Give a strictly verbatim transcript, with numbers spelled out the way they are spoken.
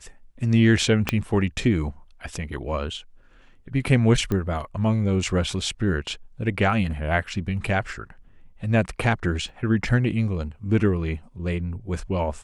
in the year seventeen forty-two, I think it was, it became whispered about among those restless spirits that a galleon had actually been captured, and that the captors had returned to England literally laden with wealth